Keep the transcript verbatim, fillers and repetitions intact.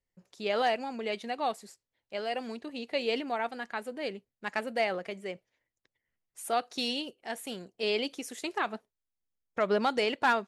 que ela era uma mulher de negócios. Ela era muito rica e ele morava na casa dele, na casa dela, quer dizer. Só que, assim, ele que sustentava. Problema dele pra